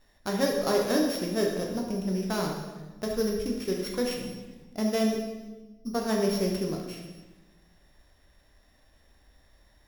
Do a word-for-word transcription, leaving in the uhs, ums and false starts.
I hope, I earnestly hope that nothing can be found that will impeach your discretion, and then, but I may say too much.